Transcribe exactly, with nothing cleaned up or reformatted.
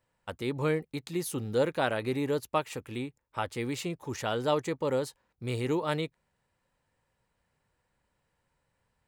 आते भयण इतली सुंदर कारागिरी रचपाक शकली हाचे विशीं खुशाल जावचे परस मेहेरु आनीक